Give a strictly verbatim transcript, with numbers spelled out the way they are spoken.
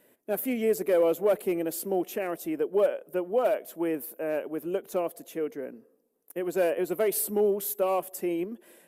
Now, a few years ago, I was working in a small charity that, wor- that worked with, uh, with looked after children. It was, a, it was a very small staff team,